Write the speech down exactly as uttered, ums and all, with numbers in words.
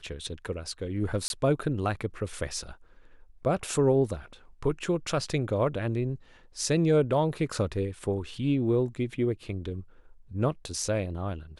said Carrasco. "You have spoken like a professor. But for all that, put your trust in God and in Señor Don Quixote, for he will give you a kingdom, not to say an island."